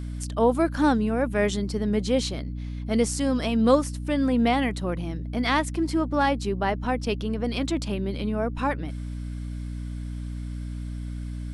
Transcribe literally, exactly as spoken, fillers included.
Overcome your aversion to the magician and assume a most friendly manner toward him, and ask him to oblige you by partaking of an entertainment in your apartment.